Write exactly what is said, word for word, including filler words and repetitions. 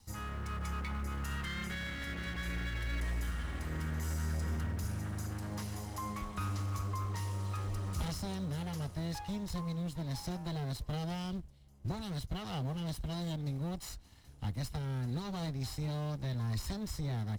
Passen ara mateix quinze minuts de les set de la vesprada. Bona vesprada, bona vesprada i benvinguts a aquesta nova edició de l'Essència d'aquest